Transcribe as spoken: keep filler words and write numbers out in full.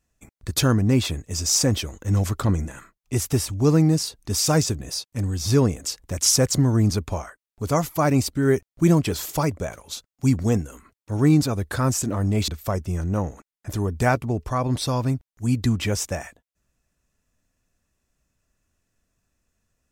Determination is essential in overcoming them. It's this willingness, decisiveness, and resilience that sets Marines apart. With our fighting spirit, we don't just fight battles, we win them. Marines are the constant our nation to fight the unknown. And through adaptable problem solving, we do just that.